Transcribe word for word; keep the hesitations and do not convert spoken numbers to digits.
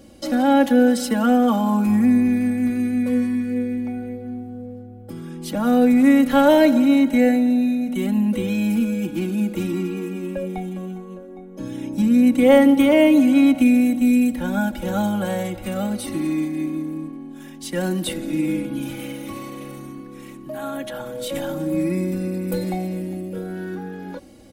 下着小雨，小雨它一点一点滴滴，一点点一滴滴，它飘来飘去，像去年那场相遇。